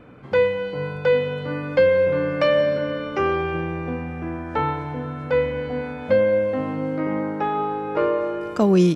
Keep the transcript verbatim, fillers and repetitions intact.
各位